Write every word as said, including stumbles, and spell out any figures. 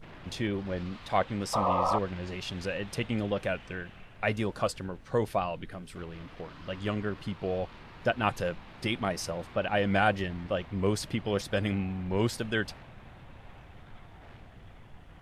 to when talking with some of these organizations, uh, taking a look at their ideal customer profile becomes really important. Like younger people, that, not to date myself, but I imagine like most people are spending most of their time